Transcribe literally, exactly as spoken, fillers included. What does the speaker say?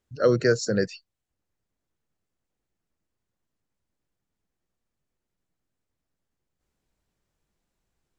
قوي كده السنه دي.